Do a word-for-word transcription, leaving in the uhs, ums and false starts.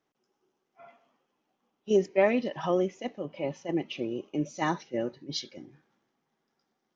He is buried at Holy Sepulchre Cemetery in Southfield, Michigan.